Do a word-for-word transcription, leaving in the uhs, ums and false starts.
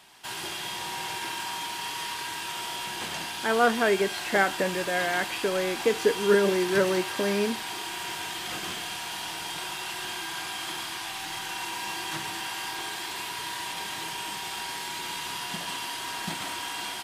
I love how he gets trapped under there, actually. It gets it really, really clean.